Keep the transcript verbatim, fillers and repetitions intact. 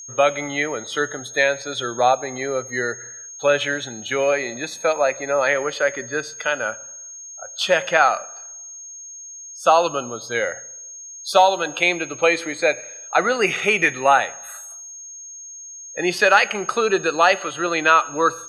bugging you and circumstances are robbing you of your pleasures and joy, and you just felt like, you know, I wish I could just kind of uh, check out. Solomon was there. Solomon came to the place where he said, I really hated life. And he said, I concluded that life was really not worth